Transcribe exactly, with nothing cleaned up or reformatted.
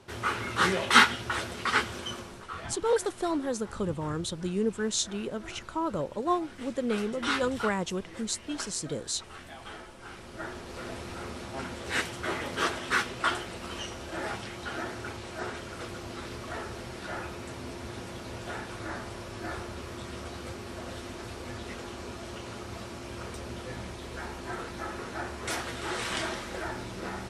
Suppose the film has the coat of arms of the University of Chicago, along with the name of the young graduate whose thesis it is.